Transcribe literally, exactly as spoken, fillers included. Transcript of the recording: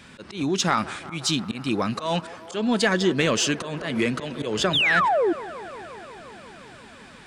第五场预计年底完工，周末假日没有施工，但员工有上班。